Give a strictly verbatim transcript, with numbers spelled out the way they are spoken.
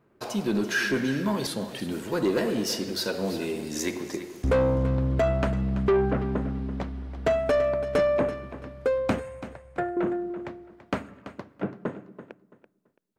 De notre cheminement, ils sont une voie d'éveil si nous savons les écouter.